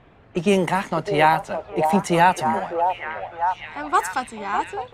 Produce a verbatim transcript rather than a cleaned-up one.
Ik ging graag naar theater. Ik vind theater mooi. En wat voor theater?